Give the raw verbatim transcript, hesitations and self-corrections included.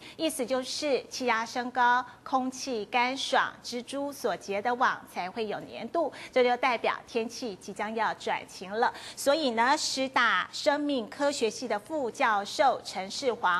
意思就是气压升高，空气干爽，蜘蛛所结的网才会有粘度，这就代表天气即将要转晴了。所以呢，师大生命科学系的副教授陈世煌